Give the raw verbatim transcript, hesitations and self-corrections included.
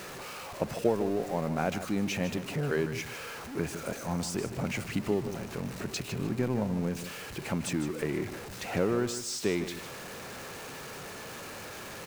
a portal on a magically enchanted carriage with, uh, honestly, a bunch of people that I don't particularly get along with, to come to a terrorist state